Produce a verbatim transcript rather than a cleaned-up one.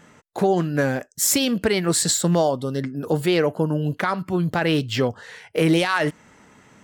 con sempre nello stesso modo, nel, ovvero con un campo in pareggio e le altre